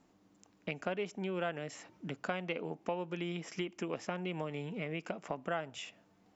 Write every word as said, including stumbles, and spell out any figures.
encourage new runners the kind that would probably sleep through a Sunday morning and wake up for brunch